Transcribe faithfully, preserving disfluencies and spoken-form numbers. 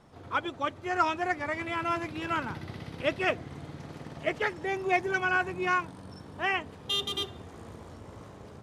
අපි කොච්චර හොඳට කරගෙන යනවද කියනවනම් එකෙක් එකෙක් ඩෙන්ගු ඇදිලා මලාද කියා ඈ